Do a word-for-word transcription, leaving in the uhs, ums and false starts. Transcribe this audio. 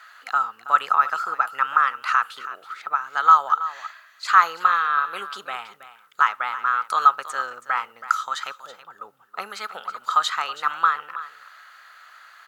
เอ่อบอดี้ออยล์ก็คือแบบน้ำมันทาผิวใช่ป่ะแล้วเราอ่ะใช้มาไม่รู้กี่แบรนด์หลายแบรนด์มากจนเราไปเจอแบรนด์นึงเขาใช้ผงบำรุงเอ้ยไม่ใช่ผงบำรุงเขาใช้น้ำมัน